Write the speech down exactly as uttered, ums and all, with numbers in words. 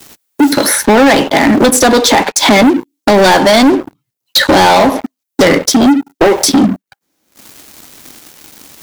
Four right there. Let's double check. ten, eleven, twelve, thirteen, fourteen.